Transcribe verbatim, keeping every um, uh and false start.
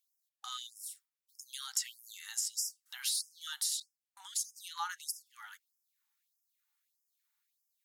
of the military in the U S is there's so much, most, a lot of these people are like